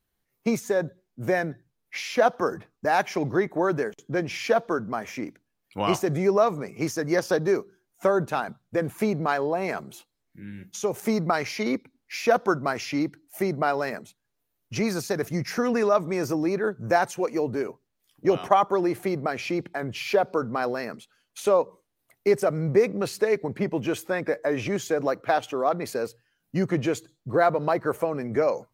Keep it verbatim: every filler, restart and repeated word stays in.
He said, then shepherd, the actual Greek word there, then shepherd my sheep. Wow. He said, do you love me? He said, yes, I do. Third time, then feed my lambs. Mm. So feed my sheep, shepherd my sheep, feed my lambs. Jesus said, if you truly love me as a leader, that's what you'll do. You'll wow. properly feed my sheep and shepherd my lambs. So it's a big mistake when people just think that, as you said, like Pastor Rodney says, you could just grab a microphone and go.